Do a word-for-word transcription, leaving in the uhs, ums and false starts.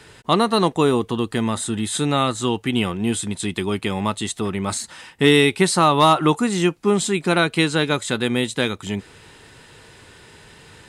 あなたの声を届けますリスナーズオピニオン、ニュースについてご意見をお待ちしております。えー、今朝はろくじじゅっぷん過ぎから経済学者で明治大学准